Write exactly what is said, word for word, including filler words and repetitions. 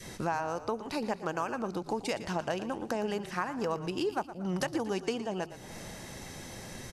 Và tôi cũng thành thật mà nói là mặc dù câu chuyện thật ấy nó cũng kêu lên khá là nhiều ở Mỹ và rất nhiều người tin rằng là